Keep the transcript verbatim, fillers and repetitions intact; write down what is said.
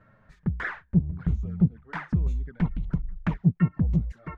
It's a, a great tool. You can. Oh my God.